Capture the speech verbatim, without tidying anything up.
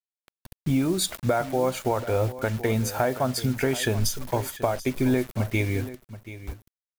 Used backwash water contains high concentrations of particulate material.